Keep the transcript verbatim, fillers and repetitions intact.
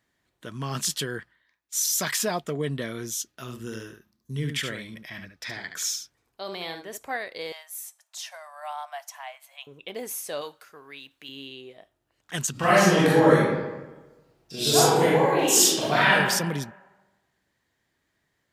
the monster sucks out the windows of the new, new train, train and attacks. Oh man, this part is traumatizing. It is so creepy. And surprisingly gory. There's just a great splatter of somebody's